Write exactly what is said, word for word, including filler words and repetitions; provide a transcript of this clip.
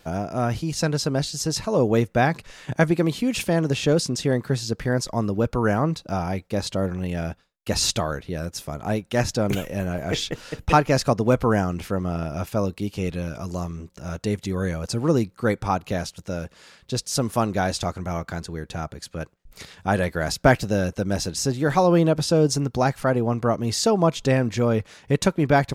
Uh, uh, he sent us a message that says, "Hello, Waveback. I've become a huge fan of the show since hearing Chris's appearance on the Whip Around. Uh, I guest starred on a uh, guest starred. Yeah, that's fun. I guest on a, a, a sh- podcast called the Whip Around from a, a fellow Geekade uh, alum, uh, Dave DiOrio. It's a really great podcast with uh, just some fun guys talking about all kinds of weird topics. But I digress. Back to the, the message. It says, your Halloween episodes and the Black Friday one brought me so much damn joy. It took me back to